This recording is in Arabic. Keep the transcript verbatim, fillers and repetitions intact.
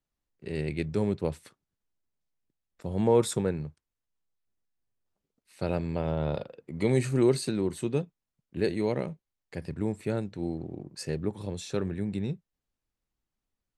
آه، جدهم اتوفى، فهم ورثوا منه. فلما جم يشوفوا الورث اللي ورثوه ده، لقيوا ورقة كاتب لهم فيها انتوا سايب لكم خمستاشر مليون جنيه،